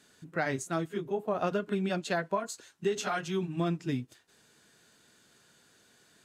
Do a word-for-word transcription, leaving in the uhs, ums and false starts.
price. Now, if you go for other premium chatbots, they charge you monthly.